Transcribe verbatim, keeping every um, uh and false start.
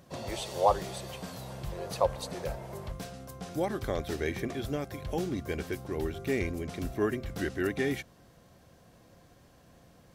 use of water usage, and it's helped us do that. Water conservation is not the only benefit growers gain when converting to drip irrigation.